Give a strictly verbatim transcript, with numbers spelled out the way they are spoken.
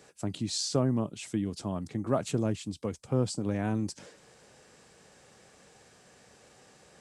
Thank you so much for your time. Congratulations, both personally and